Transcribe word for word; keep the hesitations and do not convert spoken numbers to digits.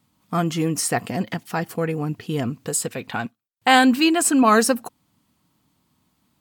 on June second at five forty-one p.m. Pacific Time. And Venus and Mars, of course,